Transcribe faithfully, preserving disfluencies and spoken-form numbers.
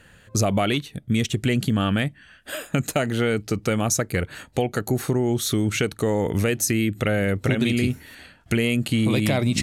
zabaliť. My ešte plienky máme, takže to, to je masaker. Polka kufru sú všetko veci pre, pre mily, plienky,